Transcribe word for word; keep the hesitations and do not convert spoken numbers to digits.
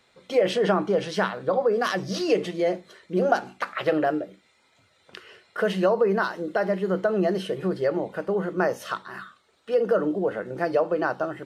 电视上电视下，姚贝娜一夜之间名满大江南北。可是姚贝娜，你大家知道当年的选秀节目可都是卖惨啊，编各种故事。你看姚贝娜当时